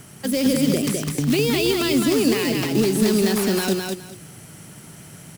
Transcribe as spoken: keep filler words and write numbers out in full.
Fazer residência. Vem aí mais um Inari, o Exame Nacional